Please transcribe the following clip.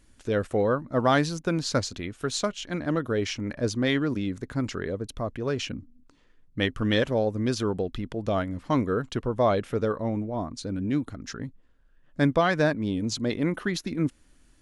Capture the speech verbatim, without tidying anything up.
Therefore arises the necessity for such an emigration as may relieve the country of its population, may permit all the miserable people dying of hunger to provide for their own wants in a new country, and by that means may increase the